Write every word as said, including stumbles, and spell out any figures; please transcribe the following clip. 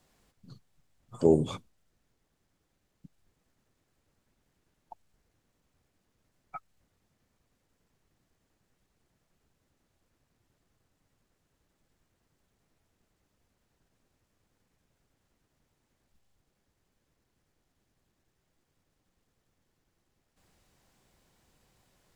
Boa.